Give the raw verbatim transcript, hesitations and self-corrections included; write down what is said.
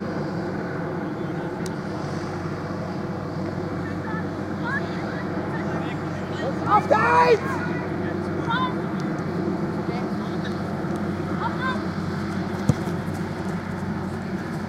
Auf tijd!